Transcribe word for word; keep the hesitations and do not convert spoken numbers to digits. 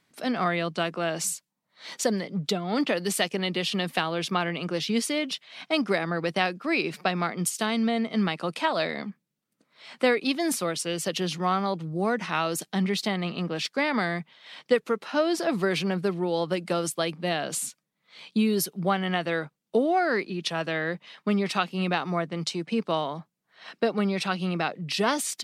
and Ariel Douglas. Some that don't are the second edition of Fowler's Modern English Usage and Grammar Without Grief by Martin Steinman and Michael Keller. There are even sources such as Ronald Wardhau's Understanding English Grammar that propose a version of the rule that goes like this. Use one another or each other when you're talking about more than two people. But when you're talking about just